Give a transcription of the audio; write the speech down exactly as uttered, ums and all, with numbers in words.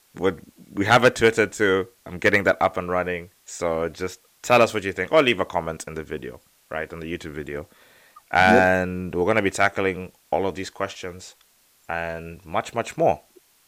Would we have a Twitter too? I'm getting that up and running. So just tell us what you think, or leave a comment in the video, right, on the YouTube video. And yep. we're going to be tackling all of these questions and much, much more.